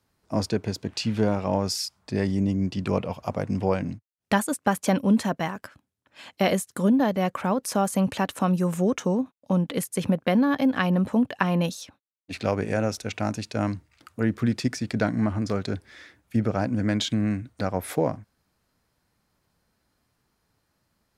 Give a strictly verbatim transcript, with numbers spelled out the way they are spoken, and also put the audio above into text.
aus der Perspektive heraus derjenigen, die dort auch arbeiten wollen. Das ist Bastian Unterberg. Er ist Gründer der Crowdsourcing-Plattform Yovoto und ist sich mit Benner in einem Punkt einig. Ich glaube eher, dass der Staat sich da oder die Politik sich Gedanken machen sollte, wie bereiten wir Menschen darauf vor?